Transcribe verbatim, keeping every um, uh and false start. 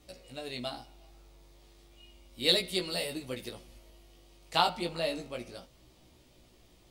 என்ன தெரியுமா? இலக்கியம்லாம் எதுக்கு படிக்கிறோம்? காப்பியம்லாம் எதுக்கு படிக்கிறோம்?